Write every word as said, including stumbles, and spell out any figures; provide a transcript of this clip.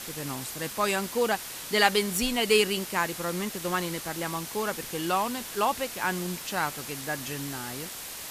siete nostre. E poi ancora della benzina e dei rincari, probabilmente domani ne parliamo ancora, perché l'O N E P, l'OPEC ha annunciato che da gennaio